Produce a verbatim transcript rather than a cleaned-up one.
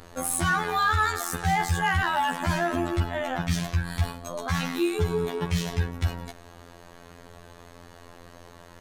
someone special like you.